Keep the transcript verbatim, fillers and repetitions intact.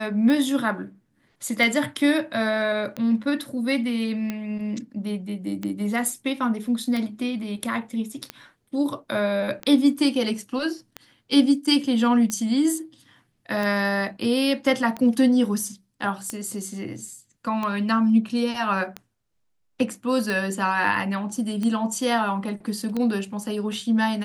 euh, mesurable. C'est-à-dire que euh, on peut trouver des, hum, des, des, des, des- des aspects, enfin des fonctionnalités, des caractéristiques pour euh, éviter qu'elle explose, éviter que les gens l'utilisent euh, et peut-être la contenir aussi. Alors c'est, c'est, c'est- c'est- quand euh, une arme nucléaire euh, explose, euh, ça anéantit des villes entières en quelques secondes. Je pense à Hiroshima et